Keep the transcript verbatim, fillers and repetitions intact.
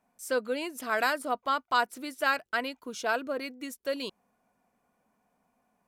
सगळीं झाडां झोपां पाचवीचार आनी खुशालभरीत दिसतलीं.